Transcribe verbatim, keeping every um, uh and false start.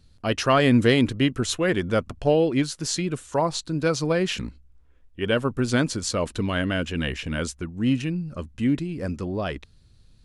I try in vain to be persuaded that the pole is the seat of frost and desolation. It ever presents itself to my imagination as the region of beauty and delight.